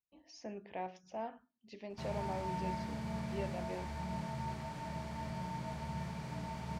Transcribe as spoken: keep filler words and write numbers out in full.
syn krawca, dziewięcioro małych dzieci, bieda wielka.